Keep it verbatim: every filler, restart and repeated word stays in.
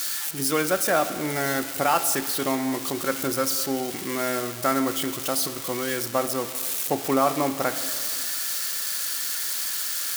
Wizualizacja pracy, którą konkretny zespół w danym odcinku czasu wykonuje, jest bardzo popularną praktyką.